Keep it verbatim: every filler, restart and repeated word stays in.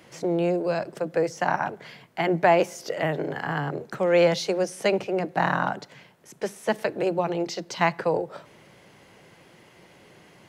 It's new work for Busan, and based in um, Korea. She was thinking about specifically wanting to tackle